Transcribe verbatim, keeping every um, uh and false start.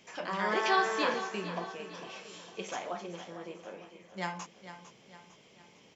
Ah, okay okay okay. It's like watching National Day Parade. Yeah.